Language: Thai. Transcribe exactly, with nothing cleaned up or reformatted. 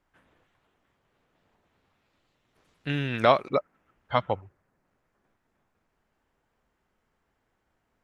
อืมแล้วแล้วครับผม